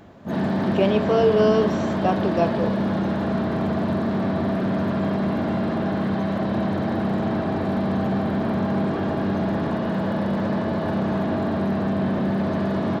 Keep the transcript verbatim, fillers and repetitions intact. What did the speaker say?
Jennifer loves Getuk-Getuk.